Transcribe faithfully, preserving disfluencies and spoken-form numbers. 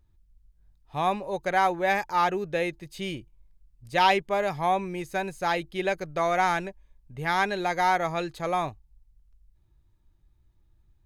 हम ओकरा वएह आड़ू दैत छी, जाहिपर हम मिशन साइकिलक दौरान ध्यान लगा रहल छलहुँ।